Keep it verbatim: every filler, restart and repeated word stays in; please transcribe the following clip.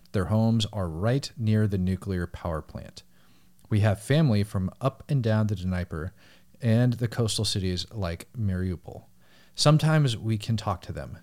Their homes are right near the nuclear power plant. We have family from up and down the Dnieper and the coastal cities like Mariupol. Sometimes we can talk to them.